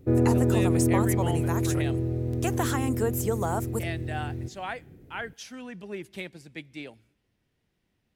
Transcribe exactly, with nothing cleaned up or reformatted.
Ethical and responsible manufacturing. Get the high-end goods you'll love with... And, uh, and so I, I truly believe camp is a big deal.